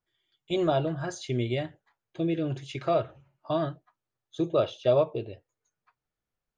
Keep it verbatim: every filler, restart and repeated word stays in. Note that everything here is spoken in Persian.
این معلوم هست چی میگه؟ تو میری اون تو چی کار؟ هان؟ زود باش جواب بده.